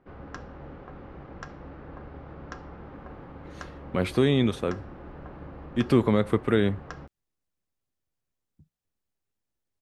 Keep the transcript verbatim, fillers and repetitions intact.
Mas tô indo, sabe? E tu, como é que foi por aí?